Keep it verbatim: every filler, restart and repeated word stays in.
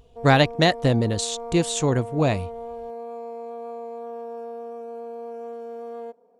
Braddock met them in a stiff sort of way.